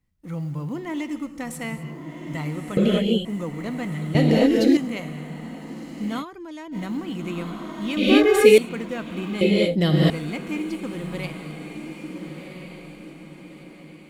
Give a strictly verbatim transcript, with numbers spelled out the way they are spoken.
ரொம்பவும் நல்லது குப்தா சார். தயவு பண்ணி உங்க உடம்ப நல்லா கவனிச்சுக்கங்க. நார்மலா நம்ம இதயம் எவ்வாறு செயல்படுது அப்படின்னு நான் முதல்ல தெரிஞ்சுக்க விரும்புறேன்.